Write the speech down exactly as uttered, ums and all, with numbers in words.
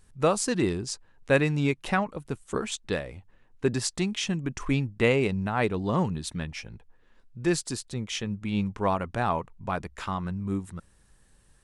Thus it is that in the account of the first day, the distinction between day and night alone is mentioned, this distinction being brought about by the common movement.